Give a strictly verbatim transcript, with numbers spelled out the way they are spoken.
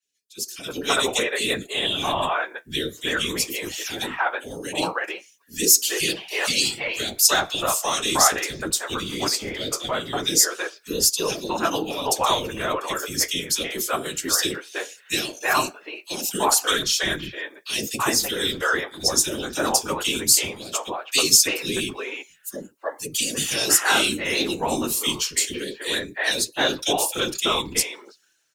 just kind of a way to get in, in on their quick games if you haven't already. already. This campaign wraps up on Friday, September twenty-eighth, so by the time you hear this, you'll still have a little while to go in order to pick these games up if you're interested. Now, the author expansion, I think, is very important, because I don't go into the game so much, but basically, the game has a roll and move feature to it, and as all good field games,